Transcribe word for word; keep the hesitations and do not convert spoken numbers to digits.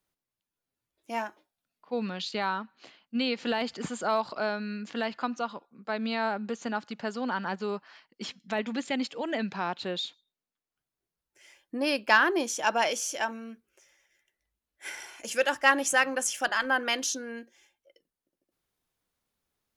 Ja. Komisch, ja. Ne, vielleicht ist es auch ähm, vielleicht kommt's auch bei mir 'n bisschen auf die Person an. Also, ich weil du bist ja nicht unempathisch. Ne, gar nicht, aber ich, ähm ich würde auch gar nicht sagen, dass ich von anderen Menschen